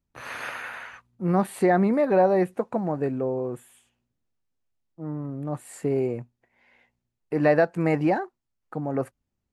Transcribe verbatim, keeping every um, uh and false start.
No sé, a mí me agrada esto como de los, mm, no sé, la Edad Media, como los